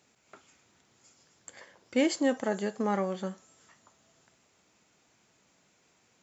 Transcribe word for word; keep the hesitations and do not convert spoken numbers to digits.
песня про дед мороза